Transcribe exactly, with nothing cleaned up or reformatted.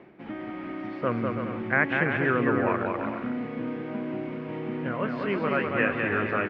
some, some action here in the water. Now let's see what I get here as I